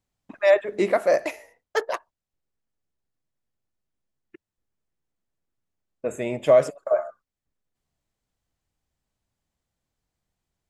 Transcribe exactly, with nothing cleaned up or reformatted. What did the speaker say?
Remédio e café. Assim, choice.